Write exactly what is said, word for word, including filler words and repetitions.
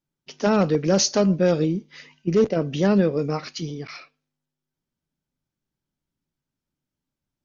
Nectar de Glastonbury, il est un bienheureux martyr.